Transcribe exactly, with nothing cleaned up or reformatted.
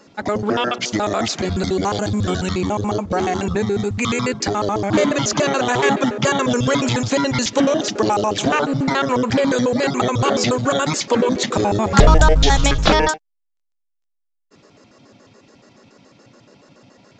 Like a rock star, spend a lot of money on my brand new guitar. It's gotta have diamond rings and finish sports bras. Riding down on hill with my Maserati sports car.